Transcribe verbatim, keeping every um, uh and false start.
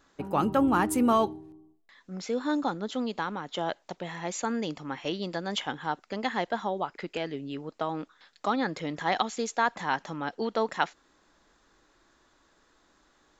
廣東話節目。唔少香港人都中意打麻雀，特別係喺新年同埋喜宴等等場合，更加係不可或缺嘅聯誼活動。港人團體 Aussie Starter 同埋 Udo Cafe